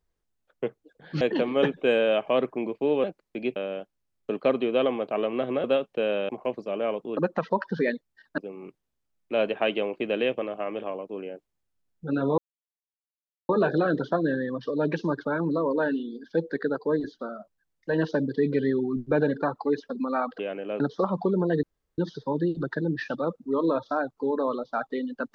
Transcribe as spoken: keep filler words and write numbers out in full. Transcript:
كملت آه، حوار الكونج فو، بس جيت آه، في الكارديو ده لما اتعلمناه هنا بدأت آه، محافظ عليه على طول. طب انت في وقت يعني، لازم- لا دي حاجة مفيدة ليا، فأنا هعملها على طول يعني. انا بقول لك لا انت فعلا يعني ما شاء الله جسمك فاهم، لا والله يعني فت كده كويس، فتلاقي نفسك بتجري والبدني بتاعك كويس في الملعب. يعني انا لازم. بصراحه كل ما الاقي نفسي فاضي بكلم الشباب ويلا ساعه كوره ولا ساعتين. انت